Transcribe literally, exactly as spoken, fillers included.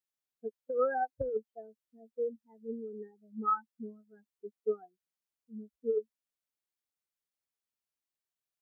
The store of those shall treasure in heaven will neither moth nor rust destroy, and with you